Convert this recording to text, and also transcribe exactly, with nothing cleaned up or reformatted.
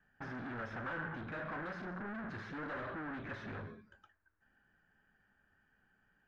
i la semàntica com la sincronització de la comunicació.